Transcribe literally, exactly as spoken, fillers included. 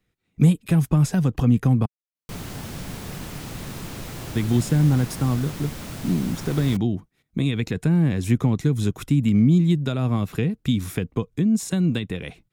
Mais quand vous pensez à votre premier compte bancaire, avec vos scènes dans la petite enveloppe, là, hmm, c'était bien beau. Mais avec le temps, ce vieux compte-là vous a coûté des milliers de dollars en frais, puis vous ne faites pas une scène d'intérêt.